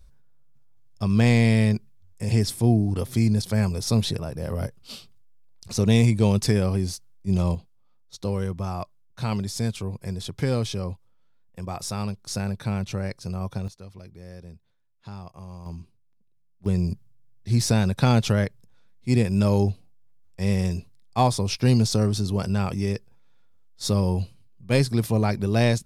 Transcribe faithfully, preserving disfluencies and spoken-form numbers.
a man and his food or feeding his family or some shit like that, right? So then he go and tell his, you know, story about Comedy Central and the Chappelle Show and about signing signing contracts and all kind of stuff like that, and how um when he signed the contract, he didn't know, and also streaming services wasn't out yet. So basically for like the last